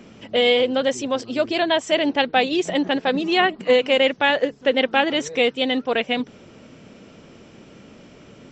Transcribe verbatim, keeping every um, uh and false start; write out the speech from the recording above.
Eh, no decimos, yo quiero nacer en tal país, en tal familia, eh, querer pa- tener padres que tienen, por ejemplo,